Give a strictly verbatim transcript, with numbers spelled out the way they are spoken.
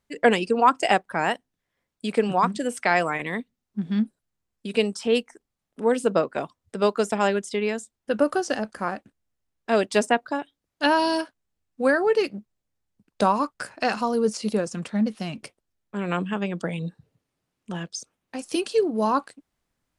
or no, you can walk to Epcot. You can walk mm-hmm. to the Skyliner. Mm-hmm. You can take, where does the boat go? The boat goes to Hollywood Studios? The boat goes to Epcot. Oh, just Epcot? Uh, where would it dock at Hollywood Studios? I'm trying to think. I don't know. I'm having a brain lapse. I think you walk